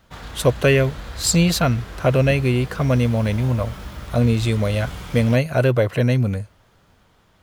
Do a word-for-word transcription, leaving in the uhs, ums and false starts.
सप्तायाव स्नि सान थाद'नाय गैयै खामानि मावनायनि उनाव आंनि जिउमाया मेंनाय आरो बायफ्लेनाय मोनो।